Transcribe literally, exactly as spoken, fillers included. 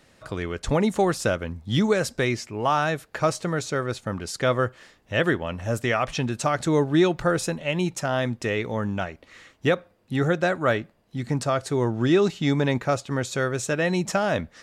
With twenty-four seven U S-based live customer service from Discover, everyone has the option to talk to a real person anytime, day or night. Yep, you heard that right. You can talk to a real human in customer service at any time.